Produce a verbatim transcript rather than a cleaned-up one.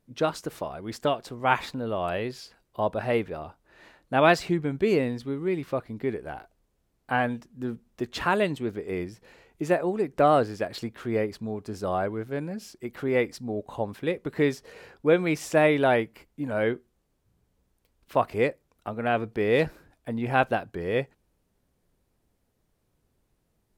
justify, we start to rationalize our behavior. Now, as human beings, we're really fucking good at that. And the the challenge with it is, is that all it does is actually creates more desire within us. It creates more conflict, because when we say, like, you know, fuck it, I'm going to have a beer, and you have that beer,